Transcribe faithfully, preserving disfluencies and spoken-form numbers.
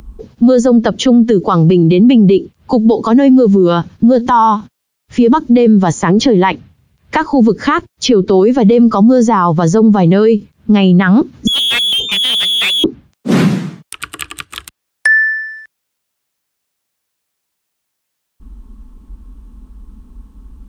Mưa dông tập trung từ Quảng Bình đến Bình Định, cục bộ có nơi mưa vừa, mưa to. Phía Bắc đêm và sáng trời lạnh. Các khu vực khác, chiều tối và đêm có mưa rào và dông vài nơi, ngày nắng.